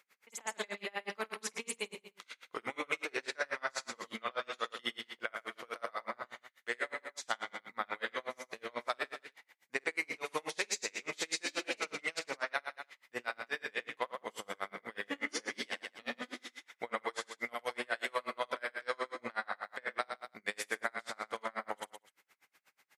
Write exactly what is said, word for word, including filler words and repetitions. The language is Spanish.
esta celebridad de Corpus Christi. Pues muy bonito, y es que además, y no lo ha dicho aquí la cultura de la Roma, pero San Manuel González, de pequeñito fue un seiste, un seiste son estos niños que bailan delante del Corpus o delante de Sevilla. Bueno, pues no podía yo no traer una perla de este gran santo